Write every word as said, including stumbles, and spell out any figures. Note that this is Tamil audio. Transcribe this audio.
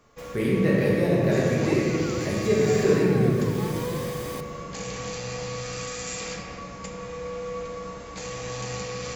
பெயிண்ட கையால கலக்கிட்டு கையை விட்டுறதே முடியும்.